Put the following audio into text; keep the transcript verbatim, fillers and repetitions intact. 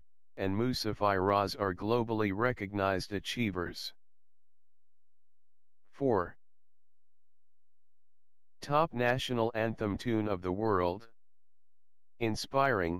and Musafi Raz are globally recognized achievers. four. Top national anthem tune of the world. Inspiring,